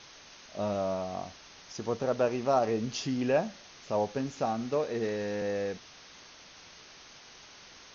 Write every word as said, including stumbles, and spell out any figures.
uh, si potrebbe arrivare in Cile, stavo pensando, e